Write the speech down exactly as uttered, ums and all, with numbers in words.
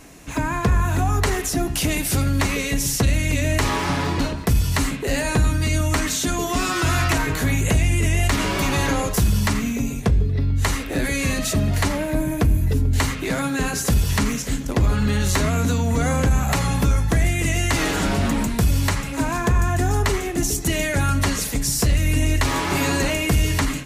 I hope it's okay for me to say it. Yeah, I mean, we're so warm, I got created. Give it all to me, every inch and curve. You're a masterpiece. The wonders of the world are overrated. I don't mean to stare, I'm just fixated, elated.